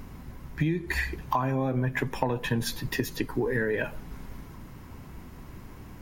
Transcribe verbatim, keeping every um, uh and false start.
Buque, Iowa Metropolitan Statistical Area.